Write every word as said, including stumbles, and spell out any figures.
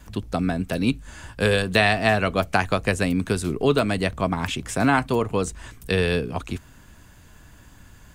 tudtam menteni, de elragadták a kezeim közül. Oda megyek a másik szenátorhoz, aki